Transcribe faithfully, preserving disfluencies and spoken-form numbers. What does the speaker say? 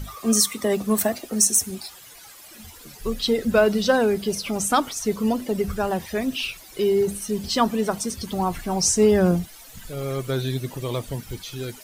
on discute avec Moffat au Sismic. Ok, bah déjà, euh, question simple, c'est comment que tu as découvert la funk et c'est qui un peu les artistes qui t'ont influencé euh... Euh, bah, j'ai découvert la funk petit avec